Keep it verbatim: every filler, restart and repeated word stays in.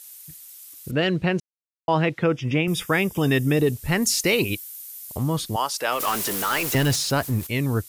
Then Penn State head coach James Franklin admitted Penn State almost lost out on denying Dennis Sutton in recruiting.